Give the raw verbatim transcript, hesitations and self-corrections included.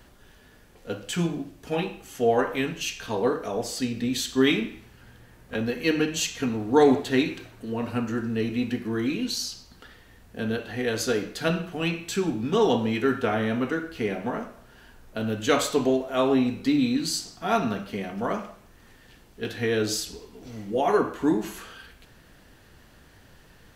a two point four inch color L C D screen, and the image can rotate one hundred eighty degrees, and it has a ten point two millimeter diameter camera and adjustable L E Ds on the camera. It has waterproof